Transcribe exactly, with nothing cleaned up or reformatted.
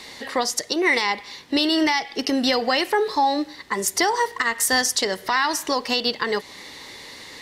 across the internet, meaning that you can be away from home and still have access to the files located on your